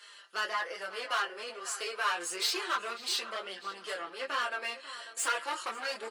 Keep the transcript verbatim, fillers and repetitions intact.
و در ادامه برنامه نسخه ورزشی همراه میشیم با مهمان گرامی برنامه سرکار خانم